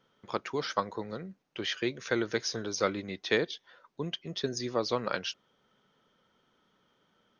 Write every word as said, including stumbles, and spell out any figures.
Temperaturschwankungen, durch Regenfälle wechselnde Salinität und intensiver Sonneneinstrahlung.